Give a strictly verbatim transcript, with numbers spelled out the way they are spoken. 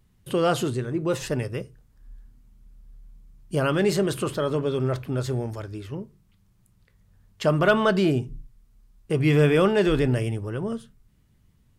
Στο δάσος δηλαδή που έφαινεται, για να μην είσαι μες στο στρατόπεδο να έρθουν να σε βομβαρδίσουν, και αν πράγματι επιβεβαιώνεται ότι να γίνει πόλεμος,